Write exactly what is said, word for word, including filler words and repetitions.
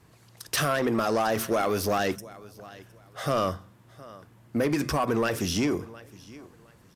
time in my life where I was like, huh, maybe the problem in life is you.